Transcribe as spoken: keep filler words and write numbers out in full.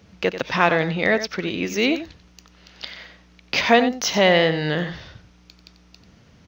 get the pattern here. It's pretty easy. Könnten.